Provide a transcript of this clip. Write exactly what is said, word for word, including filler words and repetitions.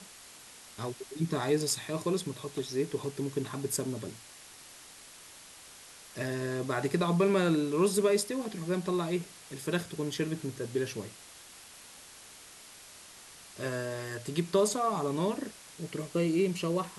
او انت عايزها صحيه خالص ما تحطش زيت، وحط ممكن حبه سمنه بلدي. آه بعد كده عقبال ما الرز بقى يستوي، هتروح جاي مطلع ايه الفراخ، تكون شربت من التتبيله شويه. آه تجيب طاسه على نار، وتروح جاي ايه مشوح